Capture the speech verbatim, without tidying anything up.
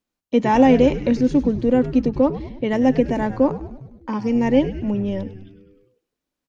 Eta hala ere, ez duzu kultura aurkituko eraldaketarako agendaren muinean.